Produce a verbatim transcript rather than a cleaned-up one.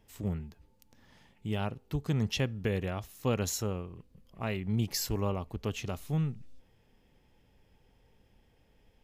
fund. Iar tu când începi berea, fără să ai mixul ăla cu tot și la fund,